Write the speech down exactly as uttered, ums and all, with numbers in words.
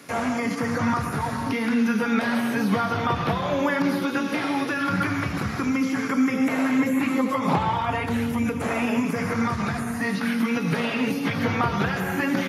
Taking my smoke into the masses, writing my poems for the few that look at me, took to me, shook at me, killing me, seeking from heartache, from the pain, taking my message from the veins, speaking my lesson.